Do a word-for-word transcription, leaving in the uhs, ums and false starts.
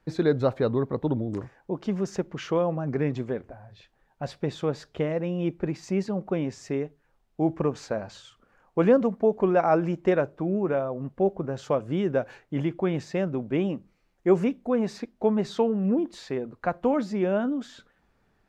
Isso ele é desafiador para todo mundo. O que você puxou é uma grande verdade. As pessoas querem e precisam conhecer o processo. Olhando um pouco a literatura, um pouco da sua vida e lhe conhecendo bem, eu vi que conheci, começou muito cedo, quatorze anos,